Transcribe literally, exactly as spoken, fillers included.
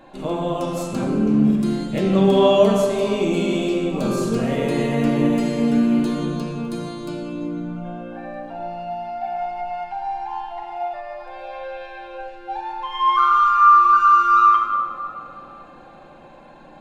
Tossed in the wars he was slain.